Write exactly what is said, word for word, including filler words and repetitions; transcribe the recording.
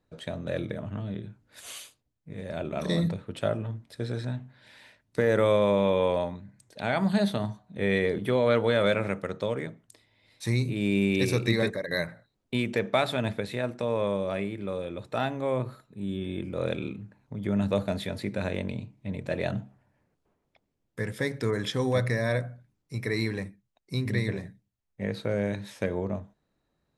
opción de él, digamos, ¿no? Y, y al, al momento Sí, de escucharlo. Sí, sí, sí. Pero hagamos eso. Eh, yo, a ver, voy a ver el repertorio sí, eso y, te y iba a te, encargar. y te paso en especial todo ahí, lo de los tangos y lo del, y unas dos cancioncitas ahí en, i- en italiano. Perfecto, el show va a ¿Sí? quedar increíble, Incre- increíble. Eso es seguro.